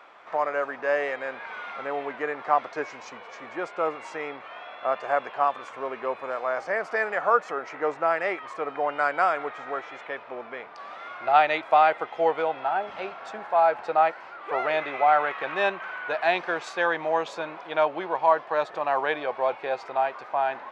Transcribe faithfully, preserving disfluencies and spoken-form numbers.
on it every day, and then and then when we get in competition, she she just doesn't seem uh, to have the confidence to really go for that last handstand, and it hurts her, and she goes nine eight instead of going nine nine, which is where she's capable of being. nine eight five for Corville, nine eight two five tonight for Randy Wyrick. And then the anchor, Sari Morrison. You know, we were hard-pressed on our radio broadcast tonight to find